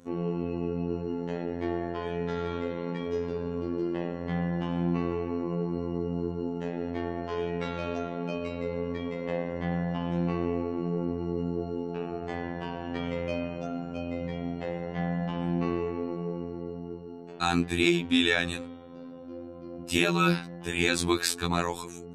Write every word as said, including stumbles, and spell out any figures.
Андрей Белянин. Дело трезвых скоморохов.